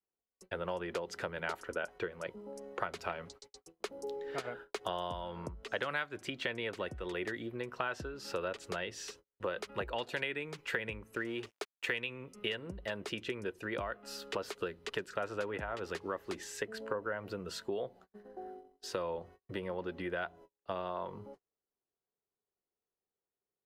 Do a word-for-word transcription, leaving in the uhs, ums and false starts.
and then all the adults come in after that during like prime time. Okay. Um, I don't have to teach any of like the later evening classes, so that's nice. But like alternating, training three, training in and teaching the three arts plus the kids classes that we have is like roughly six programs in the school. So being able to do that, um,